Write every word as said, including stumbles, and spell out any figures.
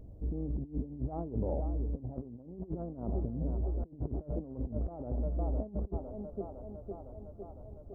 seems to be invaluable in having many design options, professional looking products, and